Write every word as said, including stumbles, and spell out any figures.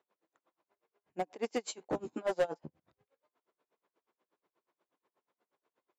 на тридцать секунд назад